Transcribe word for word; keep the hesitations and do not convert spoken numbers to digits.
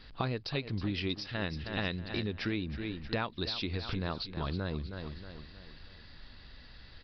I had taken Brigitte's hand, and, in a dream, doubtless she had pronounced my name.